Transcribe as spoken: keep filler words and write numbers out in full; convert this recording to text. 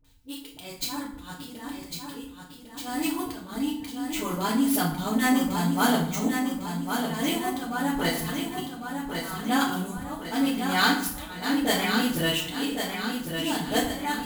એક એચઆર ભાગીદાર એચઆર ભાગીદાર જ્યારે હું તમારી ટીમ છોડવાની સંભાવનાને ધ્યાનમાં લઉં છું ત્યારે હું તમારા પરિસ્થિતિ તમારા પ્રતિના અનુભવ અને જ્ઞાન સ્થાનાંતરણની દ્રષ્ટિએ તરણી દ્રષ્ટિ